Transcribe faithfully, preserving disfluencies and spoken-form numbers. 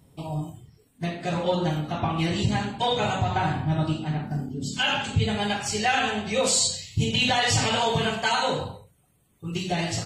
o nagkaroon ng kapangyarihan o karapatan na maging anak ng Diyos. At ipinanganak sila ng Diyos, hindi dahil sa kalooban ng tao, kundi dahil sa